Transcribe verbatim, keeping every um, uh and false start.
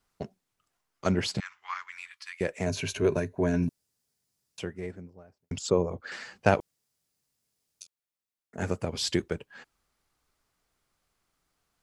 understand why we needed to get answers to it, like when Sir gave him the last name Solo. That I thought that was stupid.